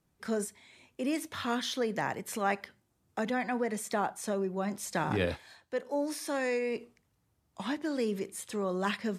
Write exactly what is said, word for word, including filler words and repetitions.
Because it is partially that. It's like, I don't know where to start, so we won't start. Yeah. But also, I believe it's through a lack of